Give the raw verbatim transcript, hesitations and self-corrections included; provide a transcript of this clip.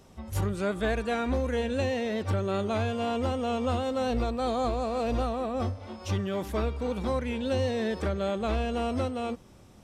Frunză verde amurele, tra-la-la-la-la-la-la-la-la-la. Cine-o făcut horile, tra-la-la-la-la-la-la.